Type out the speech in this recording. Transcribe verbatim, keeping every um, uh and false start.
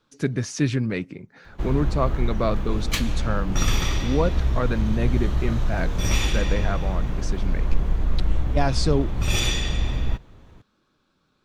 to decision making. When we're talking about those two terms, what are the negative impacts that they have on decision making? Yeah, so